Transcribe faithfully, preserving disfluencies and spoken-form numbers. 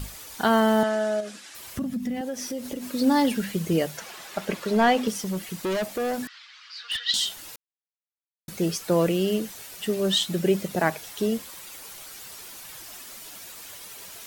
А, първо трябва да се припознаеш в идеята. А припознавайки се в идеята, слушаш те истории, чуваш добрите практики